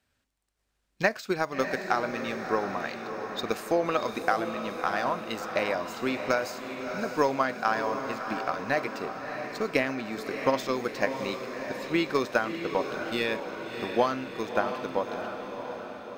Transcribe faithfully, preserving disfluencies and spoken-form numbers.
Next we'll have a look at aluminium bromide. So the formula of the aluminium ion is A l three plus and the bromide ion is B r negative. So again we use the crossover technique. The three goes down to the bottom here, the one goes down to the bottom